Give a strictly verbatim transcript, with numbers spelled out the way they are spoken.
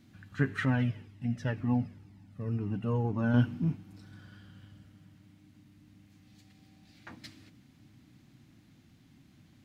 drip tray integral for under the door there.